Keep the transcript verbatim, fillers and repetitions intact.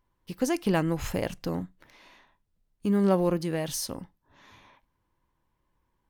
Che cos'è che le hanno offerto in un lavoro diverso?